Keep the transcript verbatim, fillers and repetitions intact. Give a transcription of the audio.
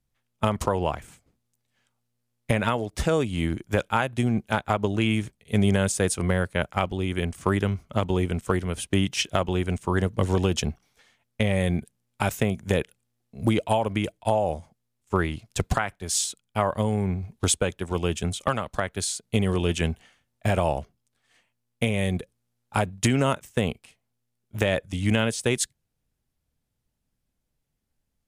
I'm pro-life. And I will tell you that I do. I believe in the United States of America. I believe in freedom. I believe in freedom of speech. I believe in freedom of religion. And I think that we ought to be all free to practice our own respective religions, or not practice any religion at all. And I do not think that the United States